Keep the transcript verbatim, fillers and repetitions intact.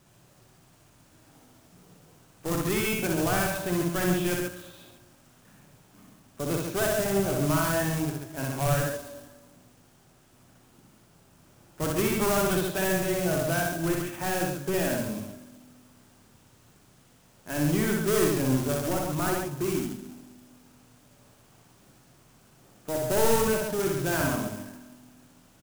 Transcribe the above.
for deep and lasting friendships, for the stretching of mind and heart, for deeper understanding of that which has been, and new visions of what might be, for boldness to examine,